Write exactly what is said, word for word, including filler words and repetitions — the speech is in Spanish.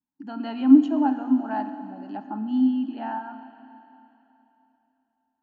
donde había mucho valor moral, como de la familia.